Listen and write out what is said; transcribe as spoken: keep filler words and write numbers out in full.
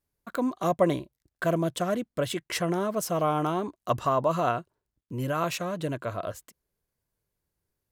अस्माकम् आपणे कर्मचारिप्रशिक्षणावसराणाम् अभावः निराशाजनकः अस्ति।